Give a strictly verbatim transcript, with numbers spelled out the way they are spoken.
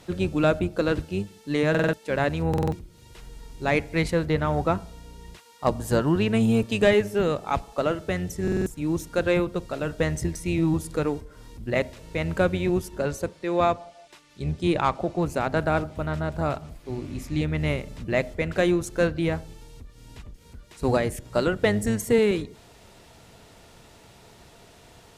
की गुलाबी कलर की लेयर चढ़ानी होगी, लाइट प्रेशर देना होगा। अब ज़रूरी नहीं है कि गाइज आप कलर पेंसिल यूज़ कर रहे हो तो कलर पेंसिल ही यूज़ करो, ब्लैक पेन का भी यूज़ कर सकते हो आप। इनकी आँखों को ज़्यादा डार्क बनाना था तो इसलिए मैंने ब्लैक पेन का यूज़ कर दिया। सो गाइस कलर पेंसिल से